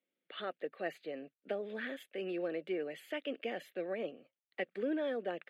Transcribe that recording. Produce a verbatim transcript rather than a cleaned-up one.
pop the question, the last thing you want to do is second-guess the ring. At Blue Nile dot